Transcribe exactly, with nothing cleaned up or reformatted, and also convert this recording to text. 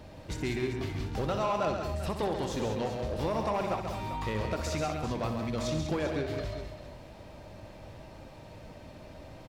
している女川ナウ佐藤敏郎の大人のたまり場、えー、私がこの番組の進行役